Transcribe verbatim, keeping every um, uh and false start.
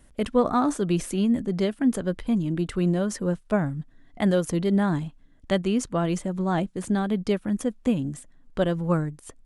It will also be seen that the difference of opinion between those who affirm and those who deny that these bodies have life is not a difference of things, but of words.